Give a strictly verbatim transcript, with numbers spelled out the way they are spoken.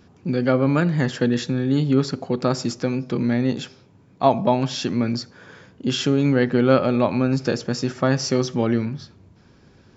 the government has traditionally used a quota system to manage outbound shipments issuing regular allotments that specify sales volumes